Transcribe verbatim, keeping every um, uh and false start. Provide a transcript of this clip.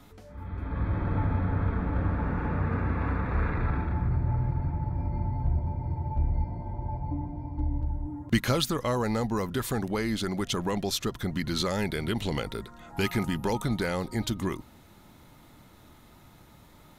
Because there are a number of different ways in which a rumble strip can be designed and implemented, they can be broken down into groups.